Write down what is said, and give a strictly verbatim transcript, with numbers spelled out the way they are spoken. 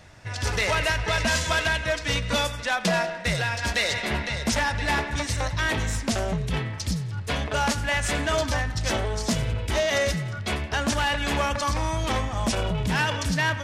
What that, what that, what that, they pick up Jah Black there. Jah Black is an honest man. God bless no man curse. Hey, and while you walk on, I will never